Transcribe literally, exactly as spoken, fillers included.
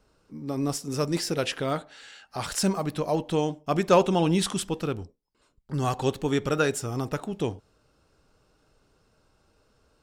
na, na zadných sedačkách a chcem, aby to auto, aby to auto malo nízku spotrebu. No ako odpovie predajca na takúto